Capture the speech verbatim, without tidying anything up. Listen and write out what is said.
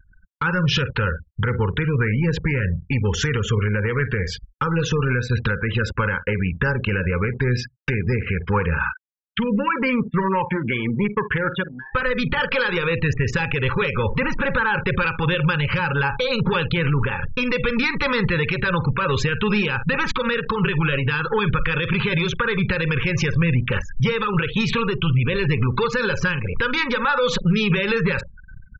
Adam Schefter, reportero de E S P N y vocero sobre la diabetes, habla sobre las estrategias para evitar que la diabetes te deje fuera. To avoid being thrown off your game, be prepared to... Para evitar que la diabetes te saque de juego, debes prepararte para poder manejarla en cualquier lugar. Independientemente de qué tan ocupado sea tu día, debes comer con regularidad o empacar refrigerios para evitar emergencias médicas. Lleva un registro de tus niveles de glucosa en la sangre, también llamados niveles de azúcar.